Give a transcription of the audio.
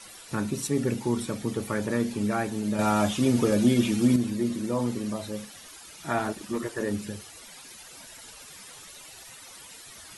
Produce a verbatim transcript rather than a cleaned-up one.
tantissimi percorsi, appunto fare trekking, hiking da cinque, da dieci, quindici, venti chilometri in base alle tue preferenze.